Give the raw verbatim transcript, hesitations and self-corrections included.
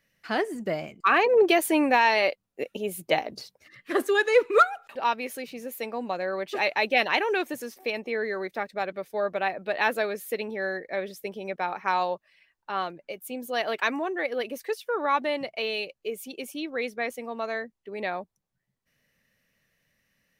husband? I'm guessing that he's dead. That's what they moved. Obviously, she's a single mother, which I again I don't know if this is fan theory or we've talked about it before, but I but as I was sitting here, I was just thinking about how um it seems like like I'm wondering like is Christopher Robin a is he is he raised by a single mother? Do we know?